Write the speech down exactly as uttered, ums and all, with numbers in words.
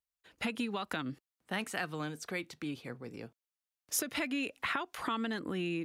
Peggy, welcome. Thanks, Evelyn. It's great to be here with you. So, Peggy, how prominently